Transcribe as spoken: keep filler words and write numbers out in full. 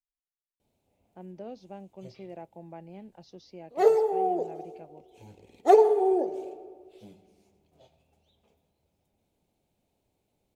Ambdós van considerar convenient associar aquest espai amb l'abric agut.